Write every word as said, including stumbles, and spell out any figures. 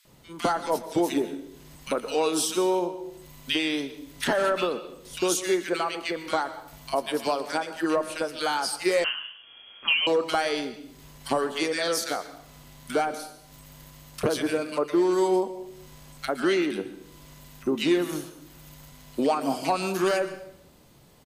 impact of COVID, but also the terrible socio-economic impact of the volcanic eruptions last year, followed by Hurricane Elsa, that President Maduro agreed to give one hundred